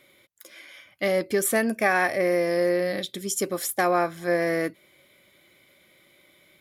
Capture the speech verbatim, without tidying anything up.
Piosenka y, rzeczywiście powstała w